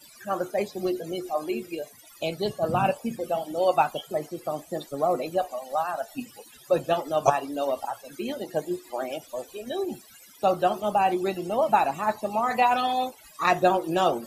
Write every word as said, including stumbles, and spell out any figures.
conversation with the Miss Olivia, and just a lot of people don't know about the place. It's on Simpson Road. They help a lot of people, but don't nobody know about the building because it's brand fucking new. So don't nobody really know about it. How Shamar got on, I don't know.